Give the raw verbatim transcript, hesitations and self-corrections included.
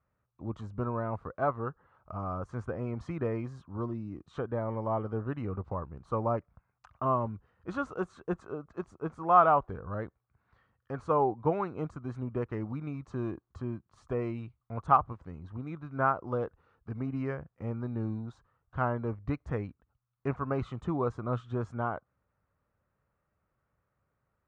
which has been around forever, uh, since the A M C days, really shut down a lot of their video department. So like, um, it's just it's it's it's it's a lot out there, right? And so going into this new decade, we need to to stay on top of things. We need to not let the media and the news kind of dictate information to us, and us just not